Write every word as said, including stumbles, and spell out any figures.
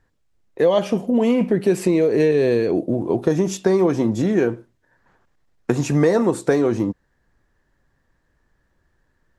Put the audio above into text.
Eu acho ruim, porque assim, eu- é, o, o que a gente tem hoje em dia, a gente menos tem hoje em